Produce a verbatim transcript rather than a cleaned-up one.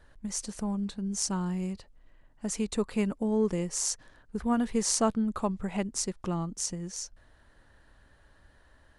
Mister Thornton sighed, as he took in all this with one of his sudden comprehensive glances.